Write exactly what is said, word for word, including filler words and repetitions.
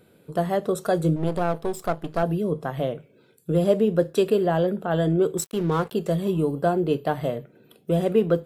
होता है तो उसका जिम्मेदार तो उसका पिता भी होता है। वह भी बच्चे के लालन पालन में उसकी माँ की तरह योगदान देता है। वह भी